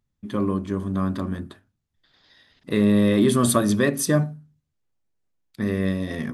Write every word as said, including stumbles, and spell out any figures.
alloggio fondamentalmente. Eh, io sono stato in Svezia, eh,